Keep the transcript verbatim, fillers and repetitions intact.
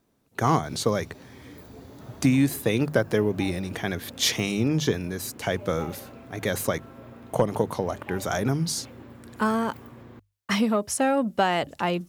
gone. So, like, do you think that there will be any kind of change in this type of, I guess, like, quote-unquote collector's items? Uh, I hope so, but I